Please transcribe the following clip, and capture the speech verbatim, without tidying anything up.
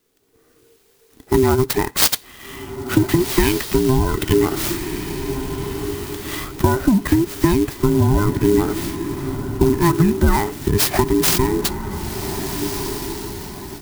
Another text. Who can thank the Lord enough? For who can thank the Lord enough when every breath is heaven sent?